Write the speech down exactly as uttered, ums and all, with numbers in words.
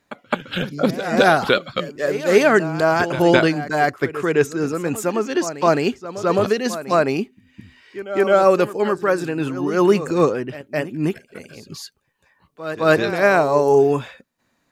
Yeah. Yeah, they are not holding back the criticism, and some of it is funny. Some of it is funny. You know, you know the former president is really good at nicknames. But, but now,